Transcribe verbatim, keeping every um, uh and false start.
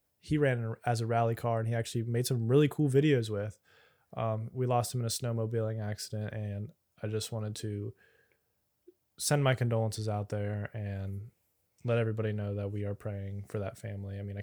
he ran as a rally car, and he actually made some really cool videos with. Um, we lost him in a snowmobiling accident, and I just wanted to send my condolences out there and let everybody know that we are praying for that family. I mean, I